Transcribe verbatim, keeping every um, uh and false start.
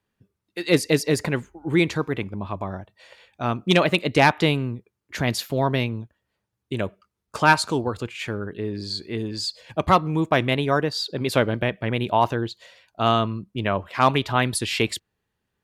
as, as, as kind of reinterpreting the Mahabharata. Um, you know, I think adapting, transforming, you know, classical work literature is is a problem moved by many artists. I mean, sorry, by, by many authors. Um, you know, how many times does Shakespeare